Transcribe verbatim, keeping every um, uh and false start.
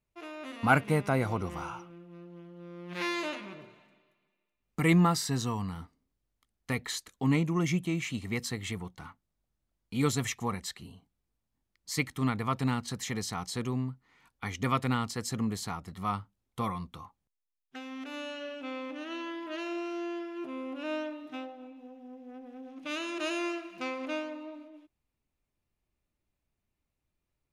Markéta Jahodová. Prima sezóna. Text o nejdůležitějších věcech života. Josef Škvorecký. Sigtuna devatenáct set šedesát sedm až devatenáct set sedmdesát dva, Toronto.